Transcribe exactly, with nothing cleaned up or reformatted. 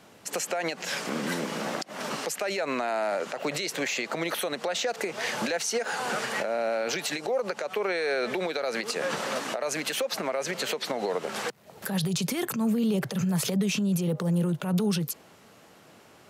Это станет постоянно такой действующей коммуникационной площадкой для всех э, жителей города, которые думают о развитии. О развитии собственном, о развитии собственного города. Каждый четверг новый лектор. На следующей неделе планируют продолжить.